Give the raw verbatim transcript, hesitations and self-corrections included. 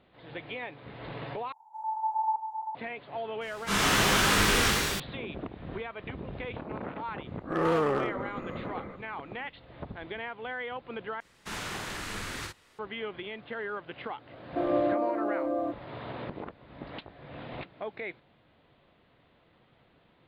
Again, block tanks all the way around. You see, we have a duplication on the body all the way around the truck. Now, next, I'm going to have Larry open the drive review of the interior of the truck. Come on around. Okay.